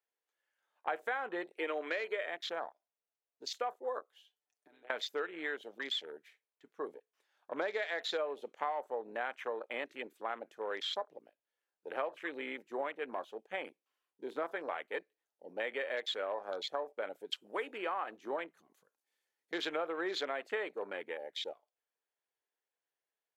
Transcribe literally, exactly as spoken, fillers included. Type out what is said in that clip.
I found it in Omega X L. The stuff works, and it has thirty years of research to prove it. Omega X L is a powerful natural anti-inflammatory supplement that helps relieve joint and muscle pain. There's nothing like it. Omega X L has health benefits way beyond joint comfort. Here's another reason I take Omega X L.